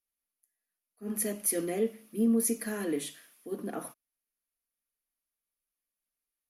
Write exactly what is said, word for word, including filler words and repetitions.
Konzeptionell wie musikalisch wurden auch